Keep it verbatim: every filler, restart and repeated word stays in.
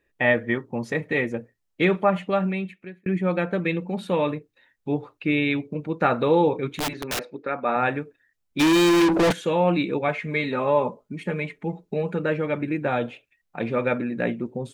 É, viu? Com certeza. Eu particularmente prefiro jogar também no console, porque o computador eu utilizo mais para o trabalho e o console eu acho melhor justamente por conta da jogabilidade. A jogabilidade do console